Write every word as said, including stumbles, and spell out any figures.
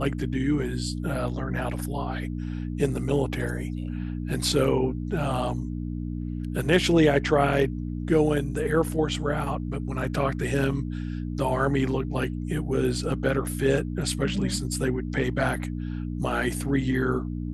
like to do is uh, learn how to fly in the military. And so um, initially I tried going the Air Force route, but when I talked to him, the Army looked like it was a better fit, especially since they would pay back my three-year